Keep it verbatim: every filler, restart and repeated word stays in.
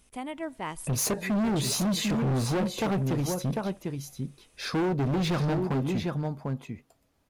Elle s'appuyait aussi sur une voix caractéristique, chaude et légèrement pointue.